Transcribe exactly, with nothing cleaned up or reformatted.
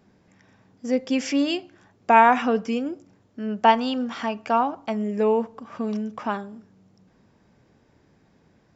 Zulkifli Baharudin Bani Haykal and Loh Hoong Kwan